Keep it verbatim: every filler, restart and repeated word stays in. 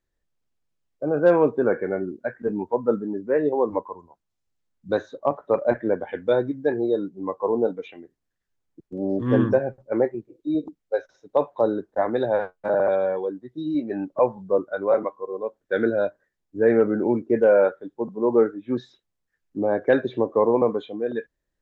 انا زي ما قلت لك، انا الاكل المفضل بالنسبه لي هو المكرونات. بس اكتر اكله بحبها جدا هي المكرونه البشاميل. امم. وكلتها في اماكن كتير، بس طبقا اللي بتعملها آه، والدتي من افضل انواع المكرونات بتعملها. زي ما بنقول كده في الفود بلوجر جوسي. ما اكلتش مكرونه بشاميل